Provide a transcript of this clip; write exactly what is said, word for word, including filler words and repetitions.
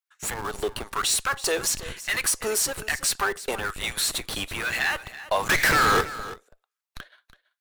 forward-looking perspectives, and exclusive expert interviews to keep you ahead of the curve.